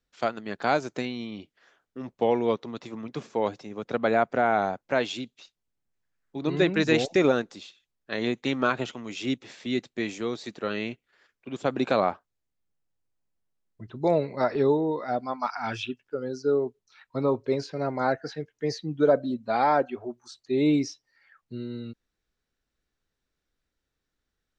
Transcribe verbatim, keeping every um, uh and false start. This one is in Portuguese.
fa- na minha casa tem um polo automotivo muito forte. Vou trabalhar para para Jeep. O nome da Hum, empresa é bom. Stellantis. Aí tem marcas como Jeep, Fiat, Peugeot, Citroën, tudo fabrica lá. Muito bom. Ah, Eu, a, ma- a Jeep, pelo menos, eu, quando eu penso na marca, eu sempre penso em durabilidade, robustez, um